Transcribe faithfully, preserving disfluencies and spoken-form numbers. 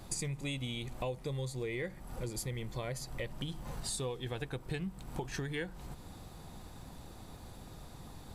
simply the outermost layer, as its name implies, epi. So if I take a pin, poke through here,